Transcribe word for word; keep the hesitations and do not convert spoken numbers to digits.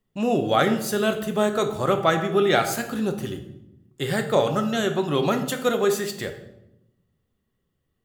ମୁଁ wine cellar ଥିବା ଏକ ଘର ପାଇବି ବୋଲି ଆଶା କରିନଥିଲି। ଏହା ଏକ ଅନନ୍ୟ ଏବଂ ରୋମାଞ୍ଚକର ବୈଶିଷ୍ଟ୍ୟ।